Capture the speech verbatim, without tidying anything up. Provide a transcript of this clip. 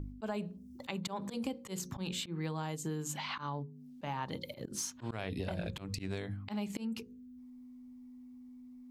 But I I don't think at this point she realizes how bad it is. Right, yeah, and, I don't either. And I think